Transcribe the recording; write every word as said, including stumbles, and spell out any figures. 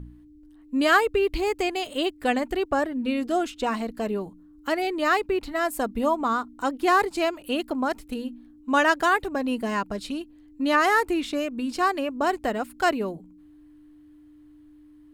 ન્યાયપીઠે તેને એક ગણતરી પર નિર્દોષ જાહેર કર્યો અને ન્યાયપીઠના સભ્યોમાં અગિયાર જેમ એક મતથી મડાગાંઠ બની ગયા પછી ન્યાયાધીશે બીજાને બરતરફ કર્યો.